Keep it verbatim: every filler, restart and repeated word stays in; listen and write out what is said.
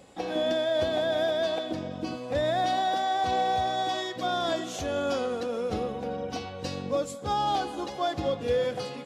Ei, paixão, gostoso foi poder te